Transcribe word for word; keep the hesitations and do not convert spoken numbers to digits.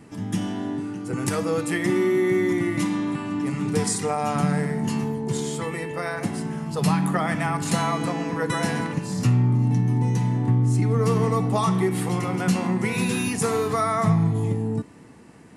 Then another day in this life will surely pass. So I cry now, child, don't regret. See, we're all a pocket full of memories of our